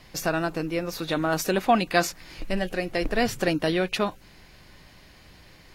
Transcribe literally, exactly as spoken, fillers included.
estarán atendiendo sus llamadas telefónicas en el treinta y tres, treinta y ocho,